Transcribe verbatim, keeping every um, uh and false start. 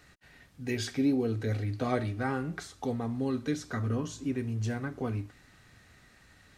Descriu el territori d'Ancs com a molt escabrós i de mitjana qualitat.